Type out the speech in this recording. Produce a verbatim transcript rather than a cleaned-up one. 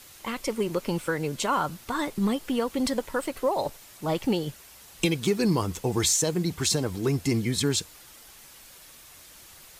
actively looking for a new job, but might be open to the perfect role, like me. In a given month, over seventy percent of LinkedIn users